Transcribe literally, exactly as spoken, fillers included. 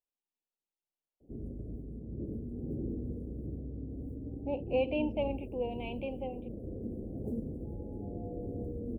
नहीं eighteen seventy two है, nineteen seventy two.